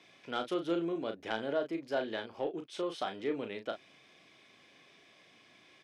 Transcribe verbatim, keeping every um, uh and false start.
कृष्णाचो जल्म मध्यानरातीक जाल्ल्यान हो उत्सव सांजे मनयतात.